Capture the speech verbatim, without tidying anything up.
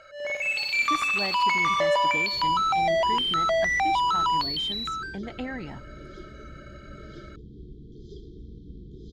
This led to the investigation and improvement of fish populations in the area.